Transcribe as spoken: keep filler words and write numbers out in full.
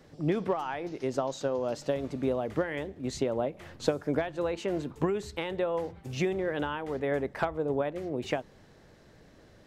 New bride is also uh, studying to be a librarian at U C L A. So congratulations. Bruce Ando Junior and I were there to cover the wedding. We shot